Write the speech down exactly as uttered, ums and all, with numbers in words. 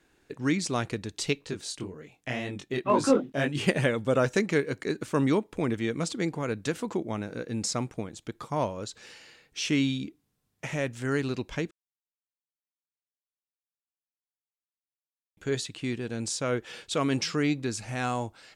It reads like a detective story, and it oh, was, good. and yeah. But I think uh, from your point of view, it must have been quite a difficult one in some points because she had very little paper, persecuted, and so so I'm intrigued as how